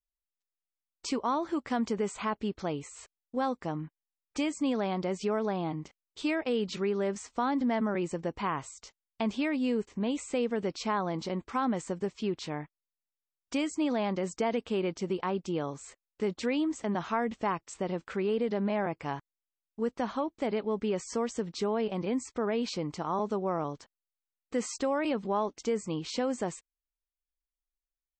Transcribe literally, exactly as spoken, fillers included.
To all who come to this happy place, welcome. Disneyland is your land. Here age relives fond memories of the past, and here youth may savor the challenge and promise of the future. Disneyland is dedicated to the ideals, the dreams and the hard facts that have created America, with the hope that it will be a source of joy and inspiration to all the world. The story of Walt Disney shows us